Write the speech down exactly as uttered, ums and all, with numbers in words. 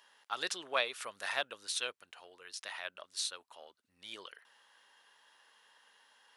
A little way from the head of the serpent holder is the head of the so-called kneeler.